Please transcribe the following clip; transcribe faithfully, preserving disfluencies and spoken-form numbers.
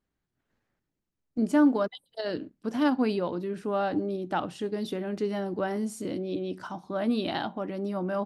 你像国内的不太会有，就是说你导师跟学生之间的关系，你你考核你，或者你有没有